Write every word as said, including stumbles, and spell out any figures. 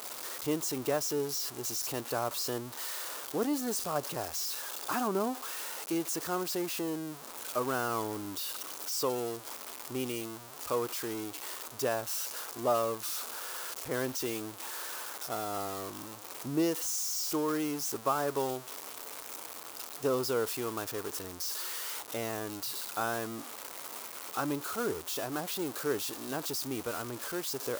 hints and guesses. This is Kent Dobson. What is this podcast? I don't know. It's a conversation around soul, meaning, poetry, death, love, parenting, um, myths, stories, the Bible. Those are a few of my favorite things. And I'm I'm encouraged. I'm actually encouraged, not just me, but I'm encouraged that there